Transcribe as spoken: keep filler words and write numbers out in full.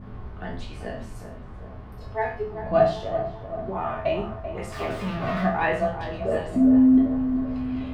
on Jesus. Practical question. Why is fixing her eyes on Jesus?